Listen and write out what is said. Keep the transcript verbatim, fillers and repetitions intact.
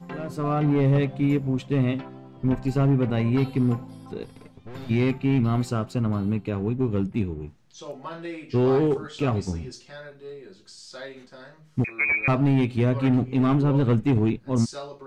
अगला सवाल ये है कि ये पूछते हैं मुफ्ती साहब ही बताइए कि ये कि इमाम साहब से नमाज में क्या हुई, कोई गलती हो गई तो क्या हुक्म? आपने ये किया कि इमाम साहब से गलती हुई और